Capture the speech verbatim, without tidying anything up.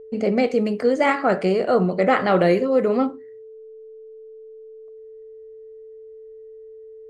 Mình thấy mệt thì mình cứ ra khỏi cái ở một cái đoạn nào đấy thôi đúng không?